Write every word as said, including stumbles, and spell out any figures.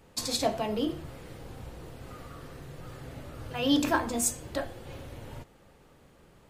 next step అండి, లైట్గా just